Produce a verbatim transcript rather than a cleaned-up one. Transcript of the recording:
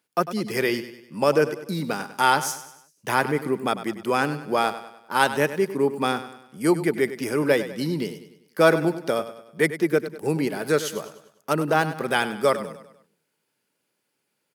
अति धेरै मदद यीमा आस, धार्मिक रूपमा विद्वान वा आध्यात्मिक रूपमा योग्य व्यक्तिहरूलाई दिइने करमुक्त व्यक्तिगत भूमि राजस्व अनुदान प्रदान गर्नु।